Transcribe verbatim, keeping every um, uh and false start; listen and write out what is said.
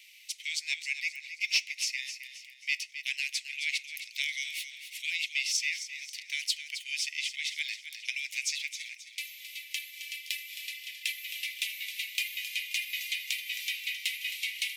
im Speziellen mit Anna zu beleuchten. Und darauf freue ich mich sehr und dazu begrüße ich euch alle. Hallo und herzlich willkommen.